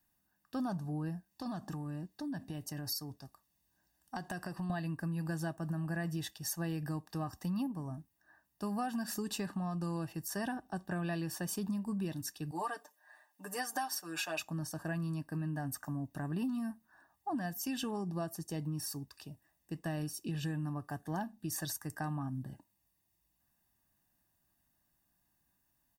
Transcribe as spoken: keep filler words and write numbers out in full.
То на двое, то на трое, то на пятеро суток. А так как в маленьком юго-западном городишке своей гауптвахты не было, то в важных случаях молодого офицера отправляли в соседний губернский город, где, сдав свою шашку на сохранение комендантскому управлению, он и отсиживал двадцать одни сутки, питаясь из жирного котла писарской команды.